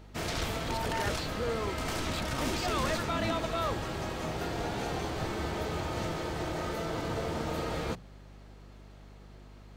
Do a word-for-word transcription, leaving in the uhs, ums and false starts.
That's true. Here we go, everybody on the boat!